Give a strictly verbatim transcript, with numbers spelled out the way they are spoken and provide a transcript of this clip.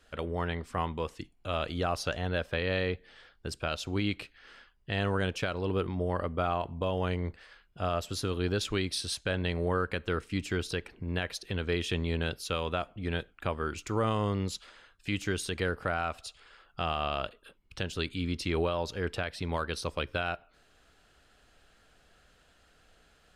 Had a warning from both the uh, E A S A and F A A this past week. And we're going to chat a little bit more about Boeing, uh, specifically this week, suspending work at their futuristic Next Innovation Unit. So that unit covers drones, futuristic aircraft, uh, potentially E V T O Ls, air taxi market, stuff like that.